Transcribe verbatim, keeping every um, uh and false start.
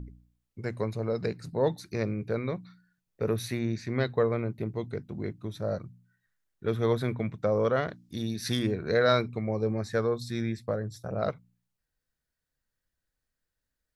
de consolas de Xbox y de Nintendo, pero sí, sí me acuerdo en el tiempo que tuve que usar los juegos en computadora y sí, eran como demasiados C Ds para instalar.